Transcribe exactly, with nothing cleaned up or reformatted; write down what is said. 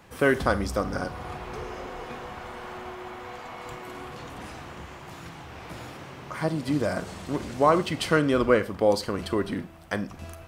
Third time he's done that. How do you do that? Why would you turn the other way if the ball's coming towards you and